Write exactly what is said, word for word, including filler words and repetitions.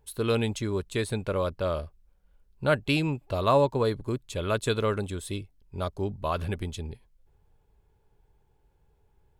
సంస్థలోంచి వచ్చేసిన తర్వాత నా టీం తలా ఒక వైపుకు చెల్లాచెదరవడం చూసి నాకు బాధనిపించింది.